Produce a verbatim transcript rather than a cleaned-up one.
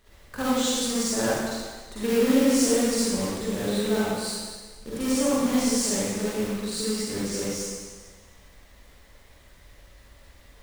Consciousness that, to be really serviceable to those he loves, it is not necessary for him to cease to exist.